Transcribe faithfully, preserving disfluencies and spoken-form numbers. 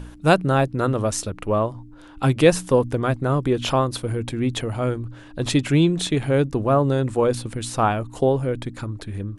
That night none of us slept well. Our guest thought there might now be a chance for her to reach her home, and she dreamed she heard the well-known voice of her sire call her to come to him.